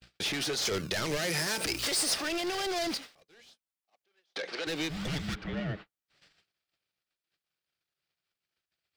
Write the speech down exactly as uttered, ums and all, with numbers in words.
Massachusetts are downright happy. This is spring in New England. Others optimistic. It's going to be